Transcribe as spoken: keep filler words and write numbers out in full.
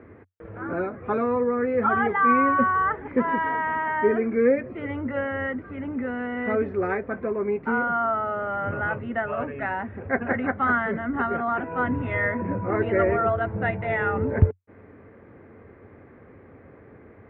Uh, hello Rory, how Hola. do you feel? Uh, feeling good? Feeling good, feeling good. How is life at Dolomiti? Oh, la vida loca. Pretty fun. I'm having a lot of fun here. Okay. Seeing the world upside down.